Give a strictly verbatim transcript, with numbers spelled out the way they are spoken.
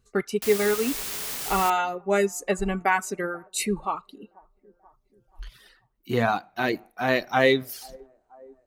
particularly, uh, was as an ambassador to hockey. Yeah, I, I, I've